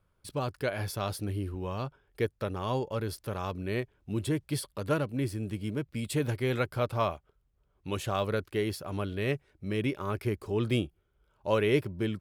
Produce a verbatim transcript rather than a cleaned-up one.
اس بات کا احساس نہیں ہوا کہ تناؤ اور اضطراب نے مجھے کس قدر اپنی زندگی میں پیچھے دھکیل رکھا تھا۔ مشاورت کے اس عمل نے میری آنکھیں کھول دیں اور ایک بالکل